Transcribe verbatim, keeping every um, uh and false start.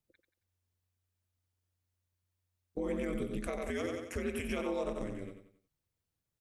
Oynuyordu. DiCaprio köle tüccarı olarak oynuyordu.